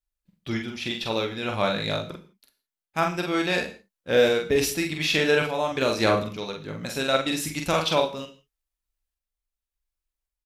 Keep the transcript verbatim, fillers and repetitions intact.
duyduğum şeyi çalabilir hale geldim. Hem de böyle e, beste gibi şeylere falan biraz yardımcı olabiliyorum. Mesela birisi gitar çaldığın